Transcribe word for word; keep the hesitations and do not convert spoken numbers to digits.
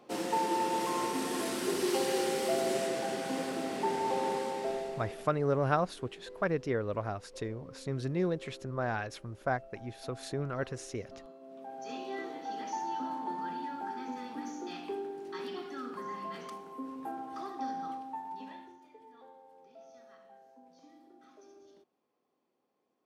My funny little house, which is quite a dear little house too, assumes a new interest in my eyes from the fact that you so soon are to see it.